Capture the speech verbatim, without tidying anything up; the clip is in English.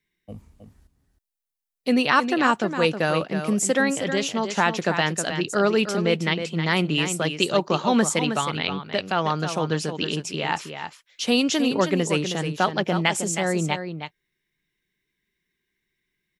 In the aftermath of Waco, and considering additional tragic events of the early to mid nineteen nineties, like the Oklahoma City bombing that fell on the shoulders of the A T F, change in the organization felt like a necessary next